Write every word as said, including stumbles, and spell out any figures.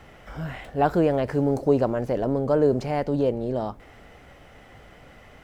แล้วคือยังไงคือมึงคุยกับมันเสร็จแล้วมึงก็ลืมแช่ตู้เย็นงี้เหรอ